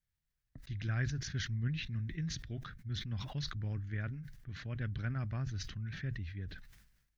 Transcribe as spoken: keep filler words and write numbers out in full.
Die Gleise zwischen München und Innsbruck müssen noch ausgebaut werden, bevor der Brenner Basistunnel fertig wird.